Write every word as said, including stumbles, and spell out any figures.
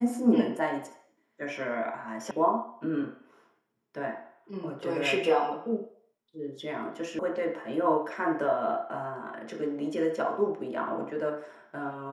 珍惜你们在一起，就是啊，时光，嗯，对，我嗯，对，觉得是这样的。嗯是这样，就是会对朋友看的呃这个理解的角度不一样。我觉得，嗯、